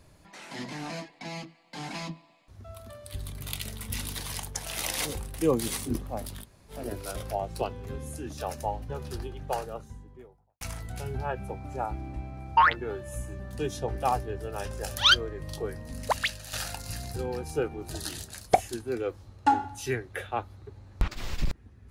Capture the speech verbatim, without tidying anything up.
六十四块，看起来蛮划算的，有四小包，这样平均一包只要十六块，但是它的总价要六十四，对穷大学生来讲就有点贵，所以我会说服自己吃这个不健康。